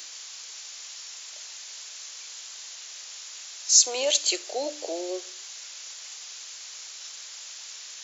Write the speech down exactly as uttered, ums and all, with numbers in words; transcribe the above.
смерти ку ку